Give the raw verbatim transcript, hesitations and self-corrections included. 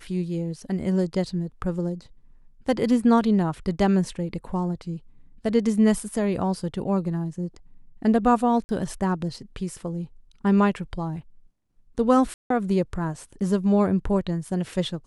few years an illegitimate privilege, that it is not enough to demonstrate equality, that it is necessary also to organize it, and above all to establish it peacefully, I might reply, the welfare of the oppressed is of more importance than official